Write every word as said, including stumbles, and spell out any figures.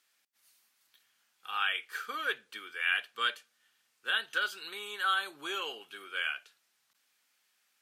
I could do that, but that doesn't mean I will do that.